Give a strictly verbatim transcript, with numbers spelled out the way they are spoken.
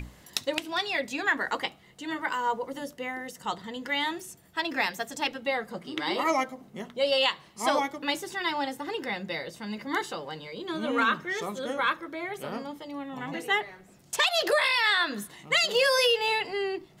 There was one year, do you remember? Okay, do you remember, uh, what were those bears called? Honey Grams? Honey Grams, that's a type of bear cookie, right? I like them, yeah. Yeah, yeah, yeah. So I like them. My sister and I went as the Honey Gram bears from the commercial one year. You know, the mm, rockers, those good. rocker bears? Yeah. I don't know if anyone remembers that. Teddy Grams! Thank you, Lee Newton!